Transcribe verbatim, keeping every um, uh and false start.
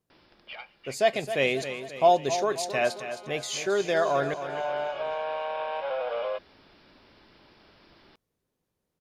The second phase, called the shorts test, makes sure there are no